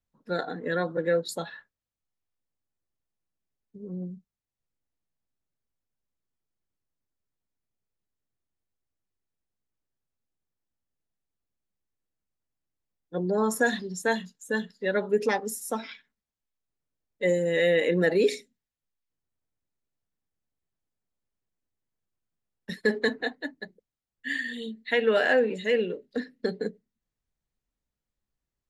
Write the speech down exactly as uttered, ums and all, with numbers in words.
لا، يا رب اجاوب صح. مم. الله، سهل سهل سهل، يا رب يطلع بس صح. آه المريخ. حلو قوي، حلو.